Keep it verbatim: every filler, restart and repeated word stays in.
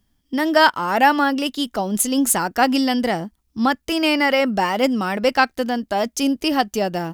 ನಂಗ ಆರಾಮಾಗ್ಲಿಕ್ ಈ ಕೌನ್ಸೆಲಿಂಗ್ ಸಾಕಾಗಿಲ್ಲಂದ್ರ ಮತ್ತಿನ್ನೇನರೇ ಬ್ಯಾರೆದ್ ಮಾಡ್ಬೇಕಾಗ್ತದಂತ ಚಿಂತಿ ಹತ್ಯಾದ.